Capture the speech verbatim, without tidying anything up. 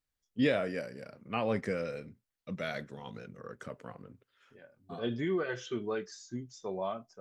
Yeah, yeah, yeah. Not like a a bagged ramen or a cup ramen. Yeah, but I Um, do actually like soups a lot.